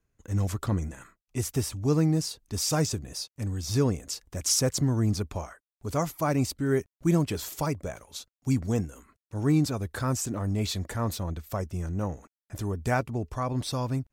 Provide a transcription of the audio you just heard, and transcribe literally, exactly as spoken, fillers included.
in overcoming them. It's this willingness, decisiveness, and resilience that sets Marines apart. With our fighting spirit, we don't just fight battles, we win them. Marines are the constant our nation counts on to fight the unknown. And through adaptable problem solving,